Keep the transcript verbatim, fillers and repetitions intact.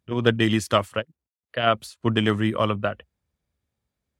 do the daily stuff, right? Cabs, food delivery, all of that.